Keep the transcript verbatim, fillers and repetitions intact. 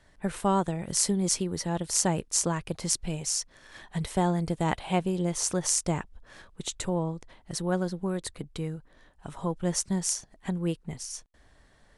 Her father, as soon as he was out of sight, slackened his pace, and fell into that heavy, listless step which told, as well as words could do, of hopelessness and weakness.